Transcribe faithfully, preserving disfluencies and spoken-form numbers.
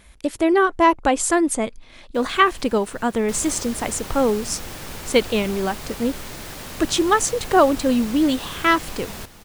If they're not back by sunset, you'll have to go for other assistance, I suppose," said Anne reluctantly. "But you mustn't go until you really have to."